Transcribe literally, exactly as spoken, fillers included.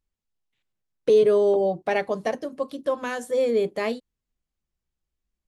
Pero para contarte un poquito más de detalle,